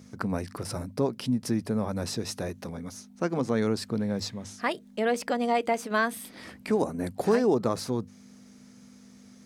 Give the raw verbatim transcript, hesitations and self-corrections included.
佐久間一子さんと木についての話をしたいと思います。佐久間さん、よろしくお願いします。はい、よろしくお願いいたします。今日はね、声を出そう、はい、